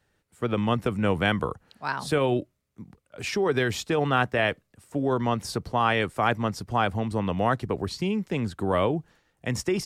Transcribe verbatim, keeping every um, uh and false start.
for the month of November. Wow. So, sure, there's still not that four-month supply of, five-month supply of homes on the market, but we're seeing things grow. And Stacey,